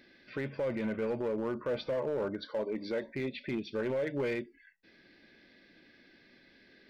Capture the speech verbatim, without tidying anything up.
free plugin available at WordPress dot org. It's called ExecPHP. It's very lightweight.